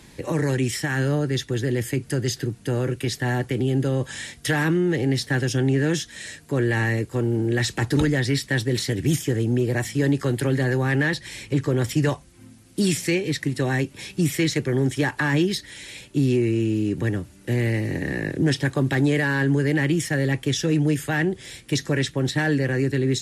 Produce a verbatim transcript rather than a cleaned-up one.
horrorizado después del efecto destructor que está teniendo Trump en Estados Unidos con, la, con las patrullas estas del Servicio de Inmigración y Control de Aduanas, el conocido I C E, escrito I C E, se pronuncia I C E, y bueno, eh, nuestra compañera Almudena Ariza, de la que soy muy fan, que es corresponsal de Radio Televisión